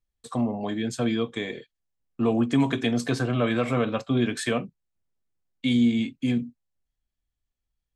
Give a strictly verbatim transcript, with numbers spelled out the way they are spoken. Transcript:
es como muy bien sabido que lo último que tienes que hacer en la vida es revelar tu dirección y, y